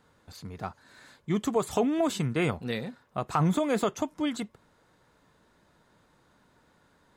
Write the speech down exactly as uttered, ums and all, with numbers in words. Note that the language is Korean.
습니다. 유튜버 성모 씨인데요. 네. 아, 방송에서 촛불집